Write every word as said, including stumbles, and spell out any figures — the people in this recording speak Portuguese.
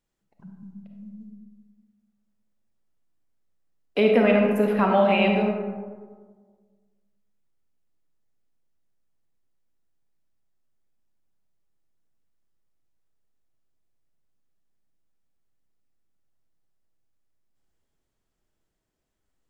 Ele também não precisa ficar morrendo.